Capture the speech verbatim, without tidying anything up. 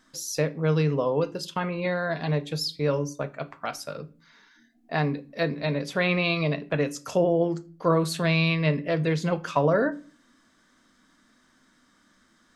sit really low at this time of year, and it just feels like oppressive. And and and it's raining, and it, but it's cold, gross rain, and, and there's no color.